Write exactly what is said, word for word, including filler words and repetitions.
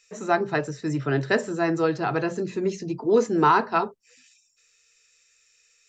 zu sagen, falls es für Sie von Interesse sein sollte. Aber das sind für mich so die großen Marker.